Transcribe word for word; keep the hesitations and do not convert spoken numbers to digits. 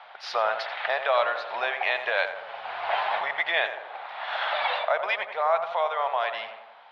sons, and daughters, living and dead. We begin. I believe in God the Father Almighty,